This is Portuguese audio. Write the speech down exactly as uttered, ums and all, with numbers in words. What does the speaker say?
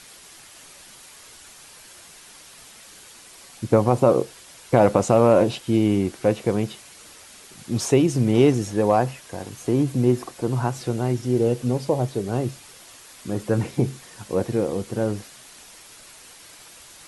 Então eu passava, cara, eu passava acho que praticamente uns seis meses, eu acho, cara, uns seis meses escutando Racionais direto, não só Racionais, mas também outra, outras.